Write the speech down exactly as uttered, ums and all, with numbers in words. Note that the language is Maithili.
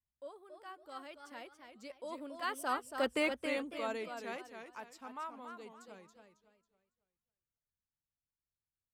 ओ हुनका कहैत छथि जे ओ हुनका सँ कतेक प्रेम करैत छथि आ क्षमा मांगैत छथि।